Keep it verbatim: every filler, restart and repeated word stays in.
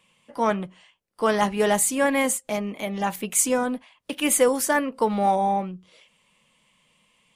con, con las violaciones en, en la ficción es que se usan como